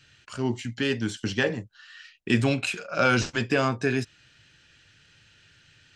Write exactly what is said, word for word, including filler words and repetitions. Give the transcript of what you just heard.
préoccupé de ce que je gagne. Et donc, euh, je m'étais intéressé